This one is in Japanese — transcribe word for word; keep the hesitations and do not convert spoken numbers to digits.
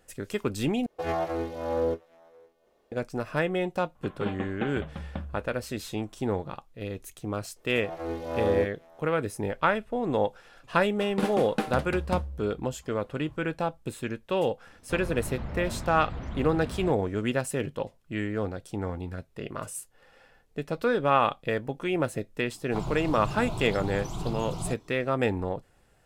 ですけど、結構地味がちな背面タップという新しい新機能が、えー、つきまして、えー、これはですね iPhone の背面をダブルタップもしくはトリプルタップするとそれぞれ設定したいろんな機能を呼び出せるというような機能になっています。で例えば、えー、僕今設定してるのこれ今背景がねその設定画面の